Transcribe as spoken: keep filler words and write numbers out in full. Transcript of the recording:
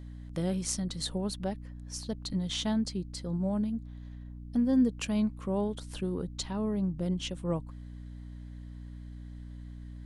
There he sent his horse back, slept in a shanty till morning, and then the train crawled through a towering bench of rock.